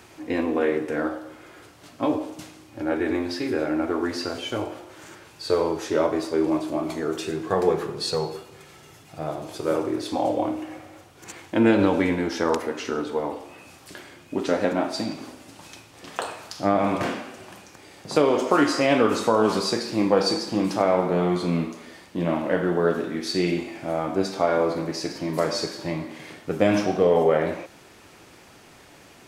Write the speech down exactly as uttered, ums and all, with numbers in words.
inlaid there. Oh, and I didn't even see that, another recessed shelf. So she obviously wants one here too, probably for the soap. Uh, so that'll be a small one. And then there'll be a new shower fixture as well, which I have not seen. Um, so it's pretty standard as far as a sixteen by sixteen tile goes, and you know, everywhere that you see uh, this tile is going to be sixteen by sixteen. The bench will go away.